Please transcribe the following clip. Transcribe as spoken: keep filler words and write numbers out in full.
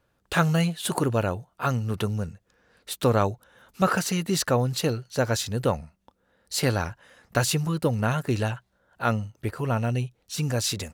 थांनाय सुकुरबाराव आं नुदोंमोन स्ट'रआव माखासे डिसकाउन्ट सेल जागासिनो दं। सेलआ दासिमबो दं ना गैला आं बेखौ लानानै जिंगा सिदों।